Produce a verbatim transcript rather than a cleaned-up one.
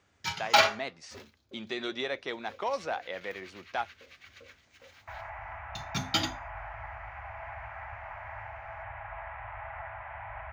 Telemedicine. Intendo dire che una cosa è avere risultati.